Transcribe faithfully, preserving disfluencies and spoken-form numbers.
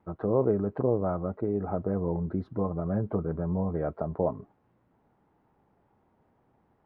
Attore ille trovava que il habeva un disbordamento de memoria tampon.